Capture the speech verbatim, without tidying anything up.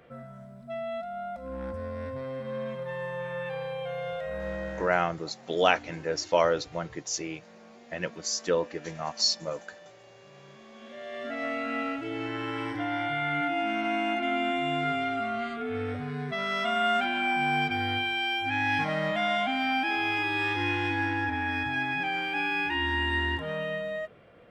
Ground was blackened as far as one could see, and it was still giving off smoke.